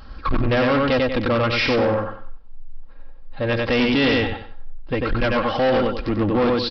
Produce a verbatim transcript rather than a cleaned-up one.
could never get the gun ashore, and if they did, they could never haul it through the woods.